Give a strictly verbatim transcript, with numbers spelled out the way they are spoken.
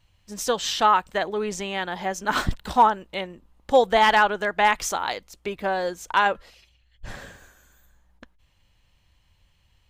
and still shocked that Louisiana has not gone and pulled that out of their backsides, because I